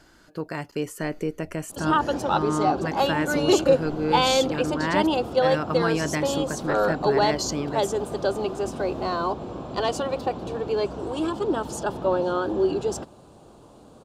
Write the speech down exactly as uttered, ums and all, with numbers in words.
átvészeltétek ezt a, a megfázós, köhögős januárt. A mai adásunkat már február elsején veszünk. And I sort of expected her to be like, we have enough stuff going on, will you just